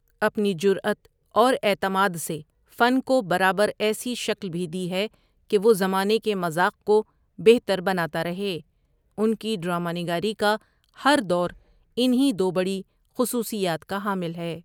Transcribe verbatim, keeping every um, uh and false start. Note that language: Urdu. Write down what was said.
اپنی جرأت اور اعتماد سے فن کو برابر ایسی شکل بھی دی ہے کہ وہ زمانے کے مذاق کو بہتر بناتا رہے ان کی ڈرامہ نگاری کا ہر دور انہی دو بڑی خصوصیات کا حامل ہے ۔